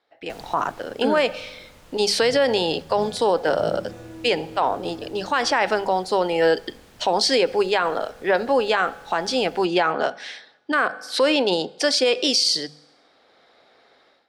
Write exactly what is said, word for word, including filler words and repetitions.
变化的，因为你随着你工作的变动，你你换下一份工作，你的同事也不一样了，人不一样，环境也不一样了，那所以你这些一时